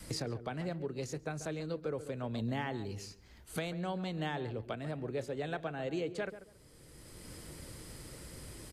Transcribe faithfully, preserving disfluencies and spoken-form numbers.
Los panes de hamburguesa están saliendo pero fenomenales, fenomenales los panes de hamburguesa. Ya en la panadería echar